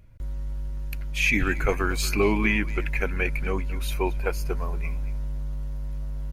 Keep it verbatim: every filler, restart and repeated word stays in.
She recovers slowly but can make no useful testimony.